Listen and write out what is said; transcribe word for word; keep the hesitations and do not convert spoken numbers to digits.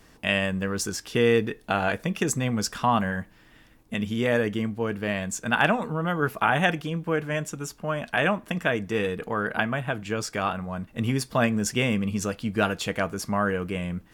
and there was this kid, uh, I think his name was Connor, and he had a Game Boy Advance. And I don't remember if I had a Game Boy Advance at this point. I don't think I did, or I might have just gotten one. And he was playing this game, and he's like, you got to check out this Mario game.